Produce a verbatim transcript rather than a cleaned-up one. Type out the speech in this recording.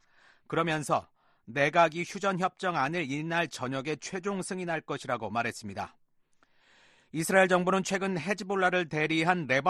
그러면서 내각이 휴전협정안을 이날 저녁에 최종 승인할 것이라고 말했습니다. 이스라엘 정부는 최근 헤즈볼라를 대리한 레바